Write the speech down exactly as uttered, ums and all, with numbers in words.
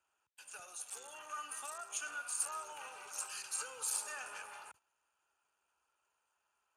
Those poor unfortunate souls, so sad.